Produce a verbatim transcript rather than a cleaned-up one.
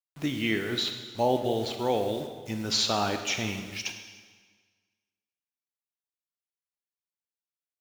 the years, Bulbul's role in the side changed.